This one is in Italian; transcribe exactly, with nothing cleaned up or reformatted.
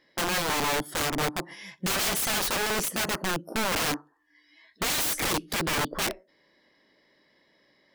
non è un farmaco, deve essere somministrata con cura. L'ho scritto dunque.